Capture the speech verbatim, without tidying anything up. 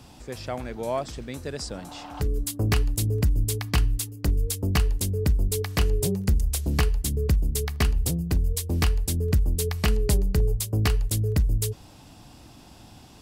Fechar um negócio é bem interessante.